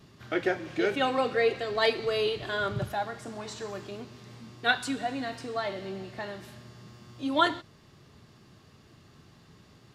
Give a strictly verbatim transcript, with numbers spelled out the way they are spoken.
Okay, good. They feel real great. They're lightweight. Um, the fabric's a moisture wicking. Not too heavy, not too light. I mean, you kind of, you want